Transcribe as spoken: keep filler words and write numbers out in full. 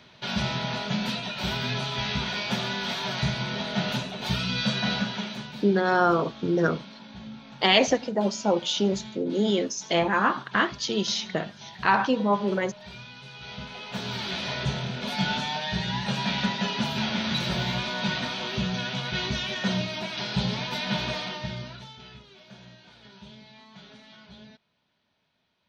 Não, não. Essa que dá os saltinhos, pulinhos, é a artística. A que envolve mais.